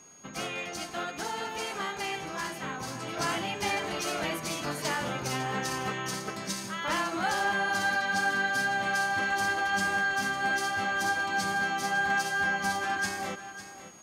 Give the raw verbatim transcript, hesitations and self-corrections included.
De todo firmamento, a saúde, o alimento e o espírito se alegrar.